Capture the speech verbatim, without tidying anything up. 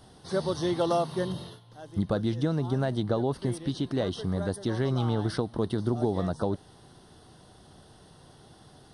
Непобежденный Геннадий Головкин с впечатляющими достижениями вышел против другого нокаутера.